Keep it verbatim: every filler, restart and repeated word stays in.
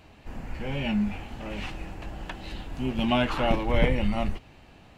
Okay, and I move the mics out of the way and not